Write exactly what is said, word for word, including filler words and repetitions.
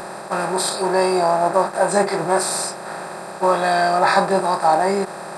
ولا مسؤولية ولا ضغط أذاكر بس ولا ولا حد يضغط عليا.